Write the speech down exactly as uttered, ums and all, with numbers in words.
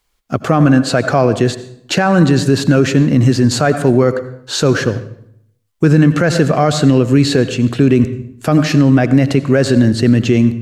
A prominent psychologist challenges this notion in his insightful work, Social. With an impressive arsenal of research including functional magnetic resonance imaging,